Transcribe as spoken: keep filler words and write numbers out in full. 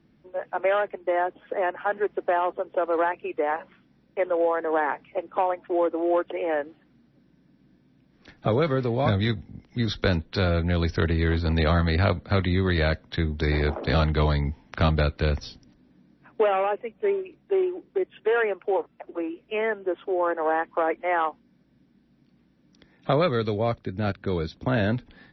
American deaths and hundreds of thousands of Iraqi deaths in the war in Iraq, and calling for the war to end. However, the war... Now, you you spent uh, nearly thirty years in the Army. How how do you react to the uh, the ongoing combat deaths? Well, I think the, the it's very important that we end this war in Iraq right now. However, the walk did not go as planned.